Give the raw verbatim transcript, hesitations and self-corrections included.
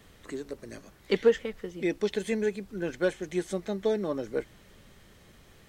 que a gente apanhava. E depois o que é que fazia? E depois trazíamos aqui nas vésperas dia de Santo António ou nas vésperas.